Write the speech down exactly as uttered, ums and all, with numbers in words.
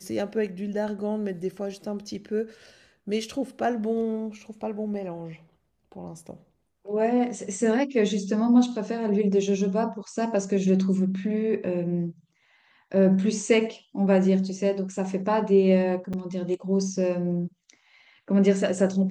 essayer un peu avec d'huile d'argan, de mettre des fois juste un petit peu. Mais je trouve pas le bon, je trouve pas le bon mélange pour l'instant. Ouais, c'est c'est vrai que justement, moi, je préfère l'huile de jojoba pour ça parce que je le trouve plus, euh, euh, plus sec, on va dire, tu sais. Donc, ça fait pas des, euh, comment dire, des grosses, euh, comment dire, ça, ça te rend